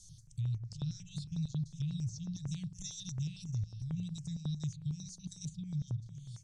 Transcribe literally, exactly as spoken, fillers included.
É claro, quando a gente fala assim de dar prioridade a uma determinada escola, são relacionamentos.